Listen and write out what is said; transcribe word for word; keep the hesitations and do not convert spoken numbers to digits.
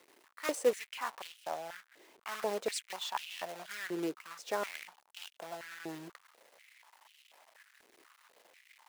Chris is a capital fellow, and I just wish I had inherited Meekle's job at the lawyer.